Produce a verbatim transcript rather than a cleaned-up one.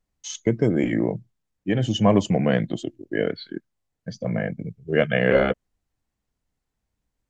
¿Qué te digo? Tiene sus malos momentos, se podría decir, honestamente, no te voy a negar.